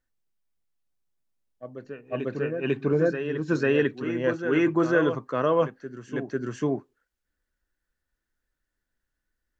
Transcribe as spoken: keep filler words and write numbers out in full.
طب بت... طب بت... الكترونيات جزء الكترونيات زي جزء زي الكترونيات الكترونيات، وايه الجزء اللي في وايه الجزء اللي في الكهرباء اللي الكهرباء اللي بتدرسوه؟ بتدرسوه